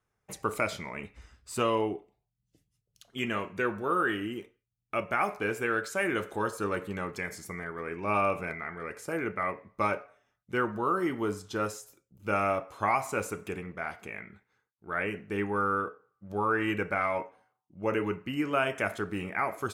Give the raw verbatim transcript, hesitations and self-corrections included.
professionally. So, you know, their worry about this, they were excited, of course. They're like, you know, dance is something I really love and I'm really excited about. But their worry was just the process of getting back in, right? They were worried about what it would be like after being out for